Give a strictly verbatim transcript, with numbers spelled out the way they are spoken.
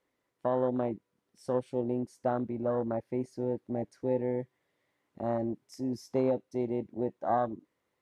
Follow my social links down below, my Facebook, my Twitter, and to stay updated with um